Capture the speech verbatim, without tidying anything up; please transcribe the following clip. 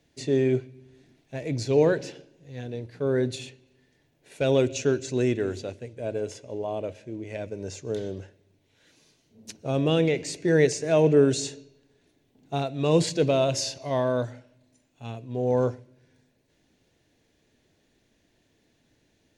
to uh, exhort and encourage fellow church leaders. I think that is a lot of who we have in this room. Among experienced elders, uh, most of us are uh, more